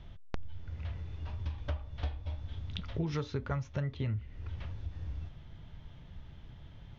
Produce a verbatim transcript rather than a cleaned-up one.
ужасы константин